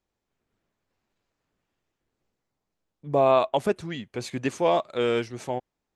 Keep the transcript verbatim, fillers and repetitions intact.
Bah, en fait, oui, parce que des fois, euh, je me fais